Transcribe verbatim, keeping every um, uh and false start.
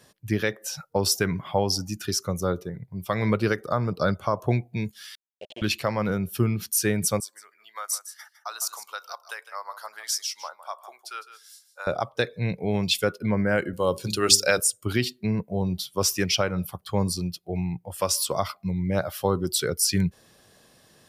direkt aus dem Hause Dietrichs Consulting. Und fangen wir mal direkt an mit ein paar Punkten. Natürlich kann man in fünf, zehn, zwanzig Minuten niemals alles komplett abdecken, aber man kann wenigstens schon mal ein paar Punkte äh, abdecken und ich werde immer mehr über Pinterest-Ads berichten und was die entscheidenden Faktoren sind, um auf was zu achten, um mehr Erfolge zu erzielen.